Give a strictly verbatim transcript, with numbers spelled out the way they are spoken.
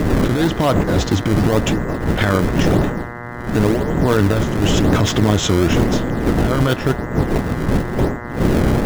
Today's podcast has been brought to you by Parametric. In a world where investors seek customized solutions, the Parametric